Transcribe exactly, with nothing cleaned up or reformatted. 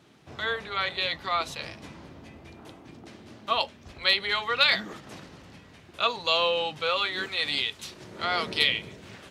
Where do I get across at? Oh, maybe over there. Hello, Bill, you're an idiot. Okay.